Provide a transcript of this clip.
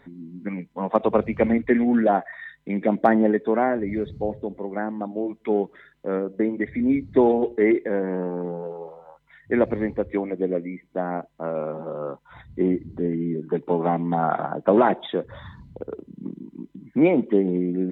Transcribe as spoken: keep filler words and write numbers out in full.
non ho fatto praticamente nulla in campagna elettorale, io ho esposto un programma molto eh, ben definito e, eh, e la presentazione della lista eh, e dei, del programma Taulacci. Eh, niente,